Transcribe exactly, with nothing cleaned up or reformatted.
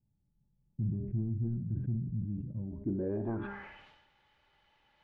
In der Kirche befinden sich auch Gemälde